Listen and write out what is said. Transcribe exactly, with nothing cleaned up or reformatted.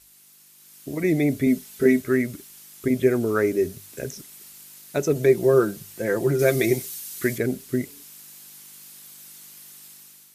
What do you mean pre pre pre pre-generated? That's that's a big word there. What does that mean? Pre-gen pre